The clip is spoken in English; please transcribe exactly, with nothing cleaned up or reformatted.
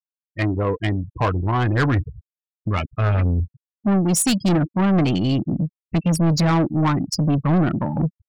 and go and party line everything. Right. Um, well, we seek uniformity because we don't want to be vulnerable.